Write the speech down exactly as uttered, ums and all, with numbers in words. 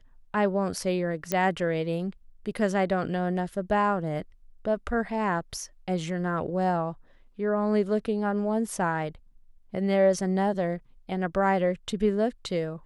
I won't say you're exaggerating, because I don't know enough about it, but perhaps, as you're not well, you're only looking on one side, and there is another and a brighter to be looked to.